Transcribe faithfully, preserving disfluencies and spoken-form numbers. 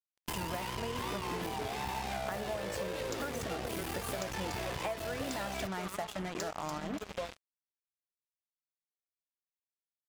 directly with me. I'm going to personally facilitate every mastermind session that you're on.